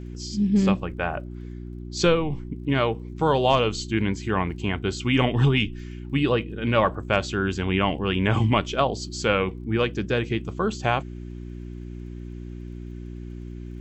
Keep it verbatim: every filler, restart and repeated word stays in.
mm-hmm. stuff like that. So, you know, for a lot of students here on the campus, we don't really, we like know our professors and we don't really know much else. So we like to dedicate the first half